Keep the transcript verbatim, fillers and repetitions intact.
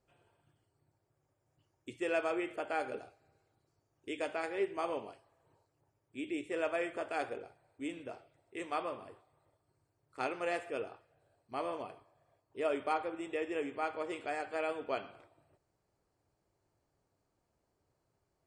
ඉස්සෙල්ලා භවයේත් කතා කළා. ඒ කතා කරේ මමමයි. ඊට ඉස්සෙල්ලා භවයේත් කතා කළා. වින්දා. ඒ මමමයි. කර්ම රැස් කළා. මමමයි. ඒවා විපාක විදිහින් දැවිදිලා විපාක වශයෙන් කයක් කරන් උපන්නා.